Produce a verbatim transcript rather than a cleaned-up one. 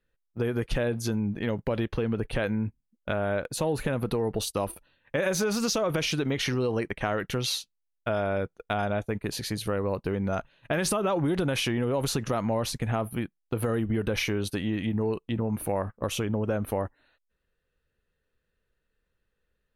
the the kids and, you know, Buddy playing with the kitten. Uh, it's all kind of adorable stuff. It's, this is the sort of issue that makes you really like the characters. Uh, and I think it succeeds very well at doing that. And it's not that weird an issue, you know. Obviously, Grant Morrison can have the, the very weird issues that you you know you know him for, or so you know them for.